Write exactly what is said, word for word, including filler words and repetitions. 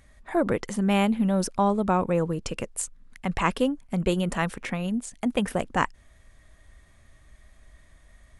Herbert is a man who knows all about railway tickets, and packing, and being in time for trains, and things like that.